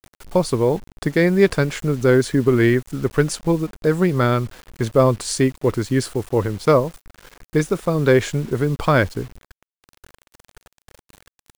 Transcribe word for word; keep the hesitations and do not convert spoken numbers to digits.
possible to gain the attention of those who believe that the principle that every man is bound to seek what is useful for himself is the foundation of impiety.